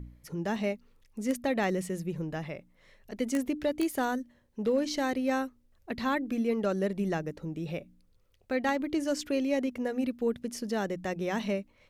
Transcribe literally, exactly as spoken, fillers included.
ਹੁੰਦਾ ਹੈ, ਜਿਸ ਦਾ ਡਾਇਲਿਸਿਸ ਵੀ ਹੁੰਦਾ ਹੈ ਅਤੇ ਜਿਸ ਦੀ ਪ੍ਰਤੀ ਸਾਲ ਦੋ ਇਸ਼ਾਰੀਆ ਅਠਾਹਠ ਬਿਲੀਅਨ ਡਾਲਰ ਦੀ ਲਾਗਤ ਹੁੰਦੀ ਹੈ। ਪਰ ਡਾਇਬਟੀਜ਼ ਆਸਟ੍ਰੇਲੀਆ ਦੀ ਇੱਕ ਨਵੀਂ ਰਿਪੋਰਟ ਵਿੱਚ ਸੁਝਾਅ ਦਿੱਤਾ ਗਿਆ ਹੈ